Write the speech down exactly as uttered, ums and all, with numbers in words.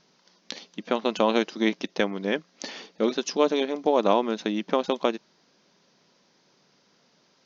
이평선, 정항선이 두 개 있기 때문에 여기서 추가적인 횡보가 나오면서 이평선까지